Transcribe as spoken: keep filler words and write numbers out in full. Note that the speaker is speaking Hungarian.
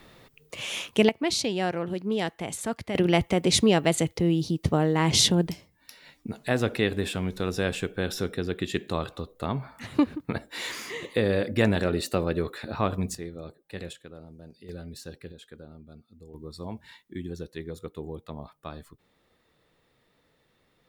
Kérlek, mesélj arról, hogy mi a te szakterületed, és mi a vezetői hitvallásod. Na, ez a kérdés, amitől az első perctől kezdve kicsit tartottam. Generalista vagyok, harminc éve a kereskedelemben, élelmiszerkereskedelemben dolgozom. Ügyvezető igazgató voltam a pályafutásomban.